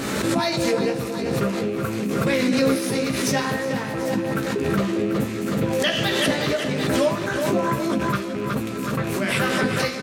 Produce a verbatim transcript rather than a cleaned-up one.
fight you when you see the child. Let me tell you, don't